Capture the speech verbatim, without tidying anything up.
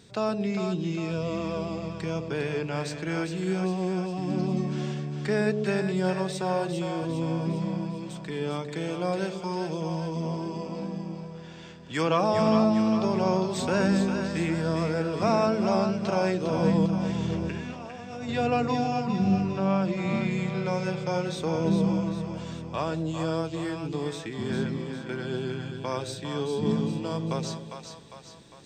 Esta niña que apenas creo yo que tenía los años que aquel la dejó, llorando la ausencia del galán traidor, y a la luna y la deja el sol, añadiendo siempre pasión a pasión.